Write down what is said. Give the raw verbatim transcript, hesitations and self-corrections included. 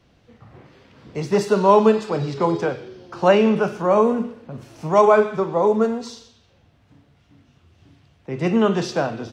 Is this the moment when he's going to claim the throne and throw out the Romans? They didn't understand, as